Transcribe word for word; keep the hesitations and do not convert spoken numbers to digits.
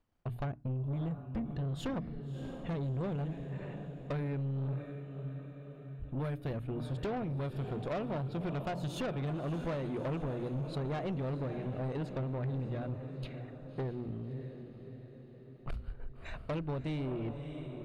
og fra en lille by, der hedder Sørup, her i Nordjylland. Og øhm, hvorefter jeg flyttede til Støvring, hvorefter jeg flyttede til Aalborg, så flyttede jeg faktisk til Sørup igen, og nu bor jeg i Aalborg igen. Så jeg er endt i Aalborg igen, og jeg elsker Aalborg hele mit hjerte. Øhm, Aalborg, det er